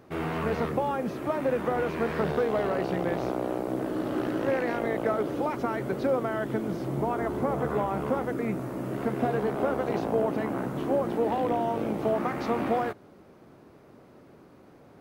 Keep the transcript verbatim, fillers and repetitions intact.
It's a fine, splendid advertisement for freeway racing, this. Really having a go, flat out, the two Americans riding a perfect line, perfectly competitive, perfectly sporting. Schwartz will hold on for maximum point.